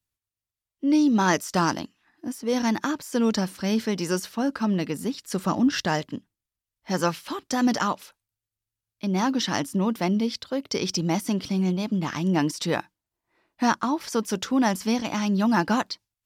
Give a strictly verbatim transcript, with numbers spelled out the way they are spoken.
»Niemals, Darling. Es wäre ein absoluter Frevel, dieses vollkommene Gesicht zu verunstalten. Hör sofort damit auf!« Energischer als notwendig drückte ich die Messingklingel neben der Eingangstür. »Hör auf, so zu tun, als wäre er ein junger Gott.